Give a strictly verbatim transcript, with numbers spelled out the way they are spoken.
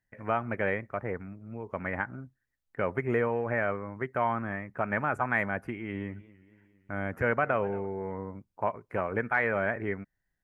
Vâng, mấy cái đấy có thể mua của mấy hãng kiểu Vicleo hay là Victor này. Còn nếu mà sau này mà chị ờ, chơi bắt đầu có kiểu lên tay rồi ấy thì